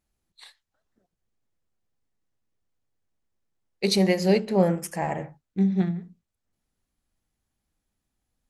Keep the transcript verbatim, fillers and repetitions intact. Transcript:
Eu tinha dezoito anos, cara. Uhum.